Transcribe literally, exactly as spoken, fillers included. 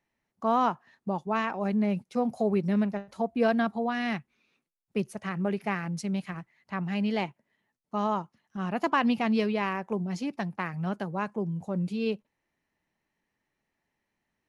ก็บอกว่า โอ๊ย ในช่วงโควิดเนี่ยมันกระทบเยอะนะ เพราะว่าปิดสถานบริการ ใช่ไหมคะ ทำให้นี่แหละ ก็ อ่า รัฐบาลมีการเยียวยากลุ่มอาชีพต่าง ๆ เนาะ แต่ว่ากลุ่มคนที่